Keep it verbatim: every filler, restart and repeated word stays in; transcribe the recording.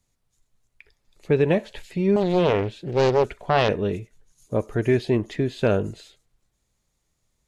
For the next few years they lived quietly, while producing two sons.